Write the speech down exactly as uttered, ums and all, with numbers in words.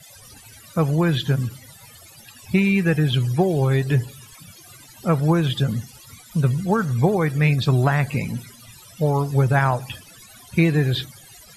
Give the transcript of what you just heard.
of wisdom. He that is void of wisdom. The word void means lacking or without. He that is